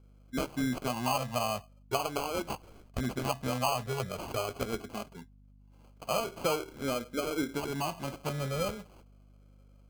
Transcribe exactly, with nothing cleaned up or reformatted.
You've got a lot of, uh, lot of knowledge, and you've been up to a lot of doing this, uh, to the country. Uh, so, you know, it's not enough, let's spend the nerve.